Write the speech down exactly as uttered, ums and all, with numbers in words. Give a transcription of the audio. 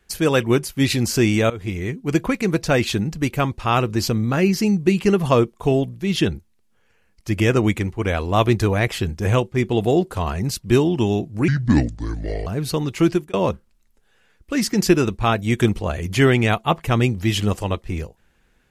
It's Phil Edwards, Vision C E O here, with a quick invitation to become part of this amazing beacon of hope called Vision. Together we can put our love into action to help people of all kinds build or rebuild their lives on the truth of God. Please consider the part you can play during our upcoming Vision-a-thon appeal.